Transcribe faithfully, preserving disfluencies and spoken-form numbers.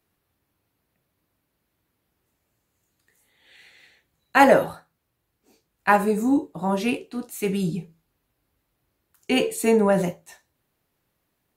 Alors, avez-vous rangé toutes ces billes et ces noisettes?